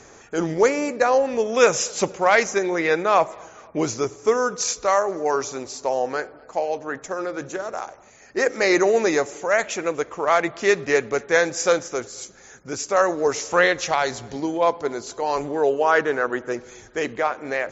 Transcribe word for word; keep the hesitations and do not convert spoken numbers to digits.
And way down the list, surprisingly enough, was the third Star Wars installment called Return of the Jedi. It made only a fraction of the Karate Kid did, but then since the the Star Wars franchise blew up and it's gone worldwide and everything, they've gotten that